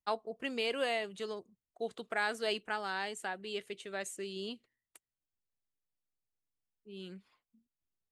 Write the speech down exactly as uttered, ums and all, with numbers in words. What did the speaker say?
Ao- O primeiro é de lo- curto prazo é ir pra lá e sabe, e efetivar isso aí.